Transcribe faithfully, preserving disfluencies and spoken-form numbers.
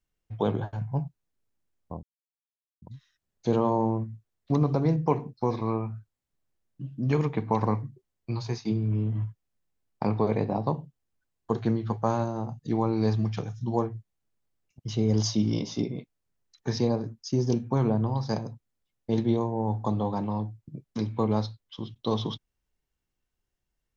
Puebla, ¿no? Oh, Pero bueno, también por, por, yo creo que por, no sé si algo heredado, porque mi papá igual es mucho de fútbol. Y sí, él sí, sí, pues sí, era- sí es del Puebla, ¿no? O sea, él vio cuando ganó el Puebla sus, todos sus